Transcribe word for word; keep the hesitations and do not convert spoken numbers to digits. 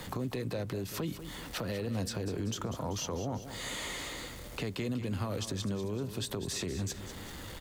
Kun den, der er blevet fri for alle materielle ønsker og sorger, kan gennem den højestes nåde forstå sjælens